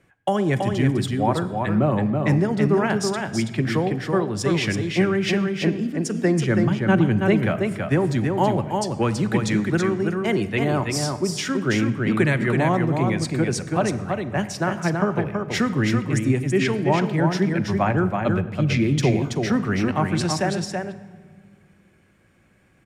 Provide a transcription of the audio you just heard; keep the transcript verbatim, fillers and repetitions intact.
All you have to, do, have is to do water, is water and mow, and, mow, and they'll do, and the, they'll rest. do the rest. Weed control, Weed control fertilization, fertilization, aeration, aeration, and even some things you might not even think of. Think of. They'll do they'll all, do of all of it. Well, you could well, do you literally, literally anything, anything else. else. With TruGreen, True you could have your lawn looking as good as a putting green. That's not hyperbole. TruGreen is the official lawn care treatment provider of the P G A Tour. TruGreen offers a sanitary